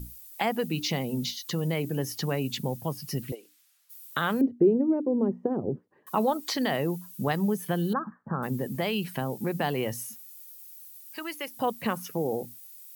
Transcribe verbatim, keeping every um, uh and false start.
ever be changed to enable us to age more positively? And being a rebel myself, I want to know, when was the last time that they felt rebellious? Who is this podcast for?